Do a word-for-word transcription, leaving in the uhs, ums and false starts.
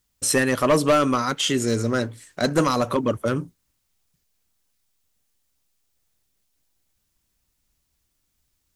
بس يعني خلاص بقى ما عادش زي زمان، قدم على كبر، فاهم.